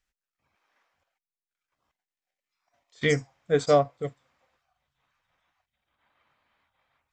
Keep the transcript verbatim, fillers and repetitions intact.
Sì, esatto.